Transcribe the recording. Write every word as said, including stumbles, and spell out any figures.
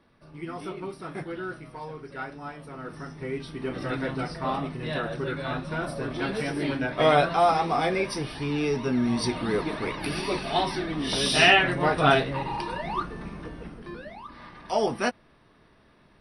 You can also post on Twitter if you follow the guidelines on our front page, speed demos archive dot com. You can enter our Twitter contest and have a chance to win that. Alright, um, I need to hear the music real quick. This is awesome in your video. Everybody. Oh, that.